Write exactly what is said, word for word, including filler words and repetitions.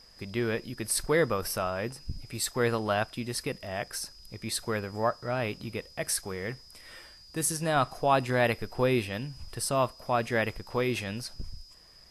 You could do it. You could square both sides. If you square the left, you just get x. If you square the right, you get x squared. This is now a quadratic equation. To solve quadratic equations,